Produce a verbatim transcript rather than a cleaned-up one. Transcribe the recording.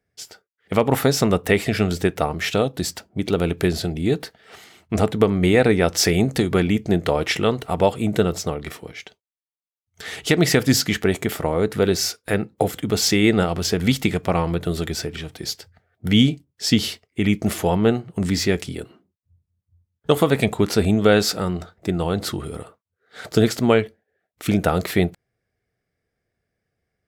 Er war Professor an der Technischen Universität Darmstadt, ist mittlerweile pensioniert und hat über mehrere Jahrzehnte über Eliten in Deutschland, aber auch international geforscht. Ich habe mich sehr auf dieses Gespräch gefreut, weil es ein oft übersehener, aber sehr wichtiger Parameter unserer Gesellschaft ist. Wie sich Eliten formen und wie sie agieren. Noch vorweg ein kurzer Hinweis an die neuen Zuhörer. Zunächst einmal vielen Dank für Ihr